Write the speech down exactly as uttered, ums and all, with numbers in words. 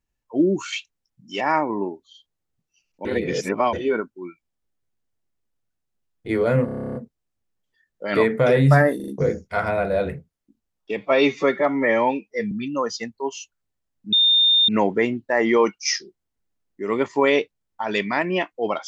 Uf, diablos. Hombre, que se va a Liverpool. Y bueno, Bueno, ¿qué ¿qué país? país, Pues, ajá, dale, dale. qué país fue campeón en mil novecientos noventa y ocho? Yo creo que fue Alemania o Brasil.